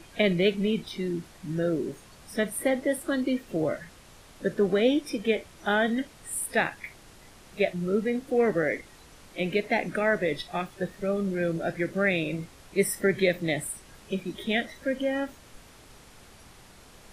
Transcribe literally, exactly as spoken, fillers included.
and they need to move. So I've said this one before, but the way to get unstuck, get moving forward, and get that garbage off the throne room of your brain is forgiveness. If you can't forgive,